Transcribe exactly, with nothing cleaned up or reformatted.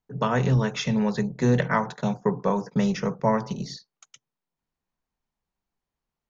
The by-election was a good outcome for both major parties.